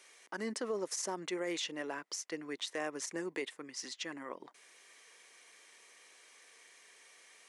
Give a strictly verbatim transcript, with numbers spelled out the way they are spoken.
An interval of some duration elapsed in which there was no bid for Missus General.